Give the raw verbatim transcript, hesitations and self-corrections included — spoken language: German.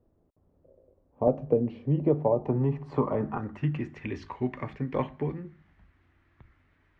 Hatte dein Schwiegervater nicht so ein antikes Teleskop auf dem Dachboden?